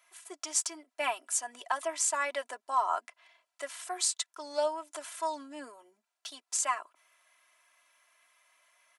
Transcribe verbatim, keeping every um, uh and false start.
the distant banks on the other side of the bog, the first glow of the full moon peeps out.